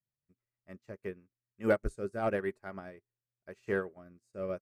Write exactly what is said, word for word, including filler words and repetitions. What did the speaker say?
and checking new episodes out every time I, I share one. So uh,